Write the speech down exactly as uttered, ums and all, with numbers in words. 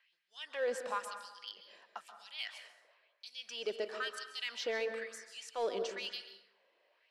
wondrous possibility of what if, and indeed if the concept that I'm sharing proves useful, intriguing,